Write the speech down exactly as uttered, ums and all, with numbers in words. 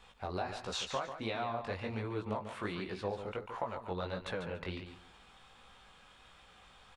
Alas, to strike the hour to him who is not free is also to chronicle an eternity.